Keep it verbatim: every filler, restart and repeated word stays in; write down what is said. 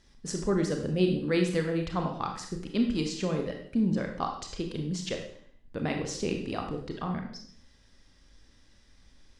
The supporters of the maiden raised their ready tomahawks with the impious joy that fiends are thought to take in mischief, but Magua stayed the uplifted arms.